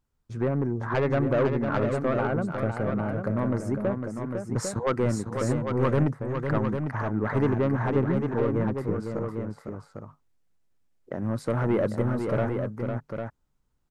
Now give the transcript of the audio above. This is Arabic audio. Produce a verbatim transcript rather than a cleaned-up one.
مش بيعمل حاجة جامدة أوي على مستوى العالم ك- ك- كنوع مزيكا. بس هو جامد، فاهم؟ هو جامد كم- ك- الوحيد اللي بيعمل حاجة دي هو جامد فيها الصراحة. يعني هو الصراحة بيقدمها بطريقة